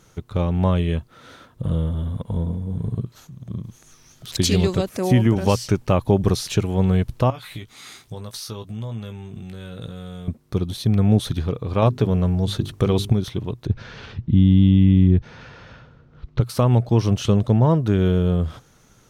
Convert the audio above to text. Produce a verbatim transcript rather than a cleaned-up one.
яка має скажімо так, втілювати так, образ червоної птахи, вона все одно не, не, передусім не мусить грати, вона мусить переосмислювати. І так само кожен член команди